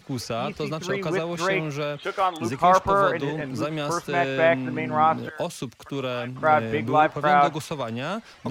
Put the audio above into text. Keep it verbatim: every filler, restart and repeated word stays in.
Kusa, to znaczy okazało się, że z jakiegoś powodu zamiast osób, które były uprawnione do głosowania,